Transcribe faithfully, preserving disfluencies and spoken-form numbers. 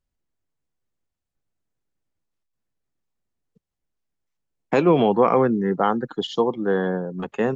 حلو موضوع أوي إن يبقى عندك في الشغل آه، مكان